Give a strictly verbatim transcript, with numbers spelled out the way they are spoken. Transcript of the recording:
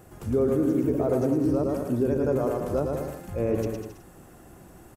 Gördüğünüz gibi aracımız var. Üzere kadar rahatlıkla e,